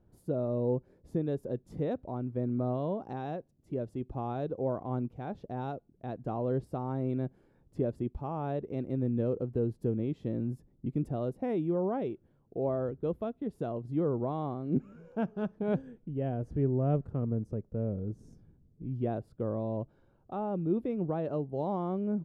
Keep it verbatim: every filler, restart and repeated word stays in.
So send us a tip on Venmo at T F C Pod or on Cash App at dollar sign T F C Pod. And in the note of those donations, you can tell us, hey, you were right. Or go fuck yourselves. You were wrong. Yes, we love comments like those. Yes, girl. Uh, moving right along,